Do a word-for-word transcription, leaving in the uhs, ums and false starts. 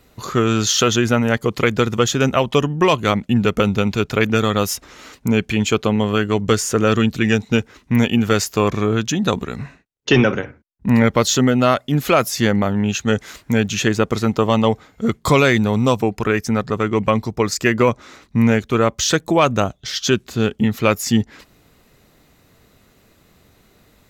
szerzej znany jako Trader dwadzieścia jeden, autor bloga Independent Trader oraz pięciotomowego bestselleru Inteligentny Inwestor. Dzień dobry. Dzień dobry. Patrzymy na inflację. Mieliśmy dzisiaj zaprezentowaną kolejną, nową projekcję Narodowego Banku Polskiego, która przekłada szczyt inflacji